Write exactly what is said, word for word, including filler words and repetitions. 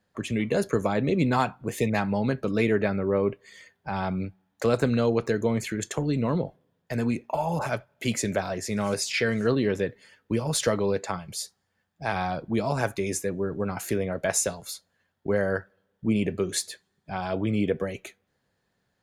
opportunity does provide, maybe not within that moment, but later down the road, um, to let them know what they're going through is totally normal. And that we all have peaks and valleys. You know, I was sharing earlier that we all struggle at times. Uh, we all have days that we're we're not feeling our best selves, where we need a boost, uh, we need a break.